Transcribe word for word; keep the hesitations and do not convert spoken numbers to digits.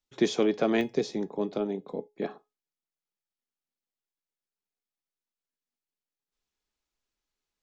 Gli adulti solitamente si incontrano in coppia.